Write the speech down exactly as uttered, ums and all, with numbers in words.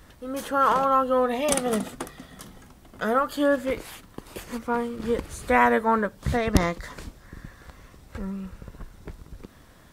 Let me try on, I'll go to heaven. I don't care if it, if I get static on the playback.